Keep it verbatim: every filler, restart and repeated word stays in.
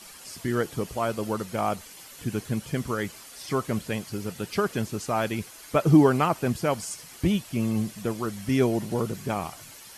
Spirit to apply the Word of God to the contemporary circumstances of the church and society, but who are not themselves speaking the revealed Word of God.